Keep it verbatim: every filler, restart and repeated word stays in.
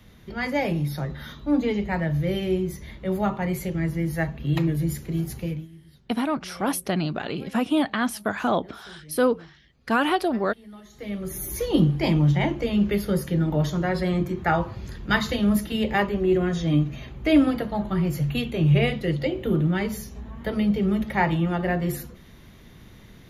Mas é isso, olha, um dia de cada vez, eu vou aparecer mais vezes aqui, meus inscritos queridos. If I don't trust anybody, if I can't ask for help, so God had to work. Nós temos, sim, temos, né? Tem pessoas que não gostam da gente e tal, mas tem uns que admiram a gente. Tem muita concorrência aqui, tem haters, tem tudo, mas também tem muito carinho, eu agradeço.